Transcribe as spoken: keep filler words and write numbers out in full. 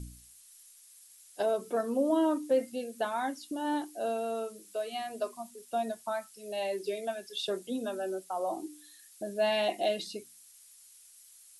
Ë, për mua pesë vjet e të ardhshme ë do jenë do konsistojnë në faktin e zgjerimeve të shërbimeve në sallon dhe e shik-